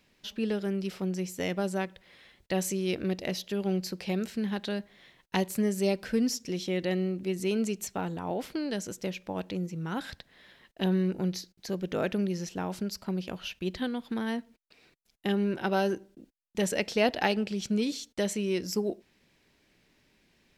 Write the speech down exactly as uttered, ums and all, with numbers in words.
Spielerin, die von sich selber sagt, dass sie mit Essstörungen zu kämpfen hatte, als eine sehr künstliche, denn wir sehen sie zwar laufen, das ist der Sport, den sie macht, ähm, und zur Bedeutung dieses Laufens komme ich auch später nochmal, ähm, aber das erklärt eigentlich nicht, dass sie so